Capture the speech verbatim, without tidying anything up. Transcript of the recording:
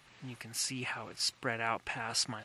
You can see how it's spread out past my